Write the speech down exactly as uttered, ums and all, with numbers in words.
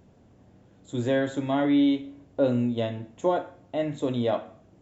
Suzairhe Sumari Ng Yat Chuan and Sonny Yap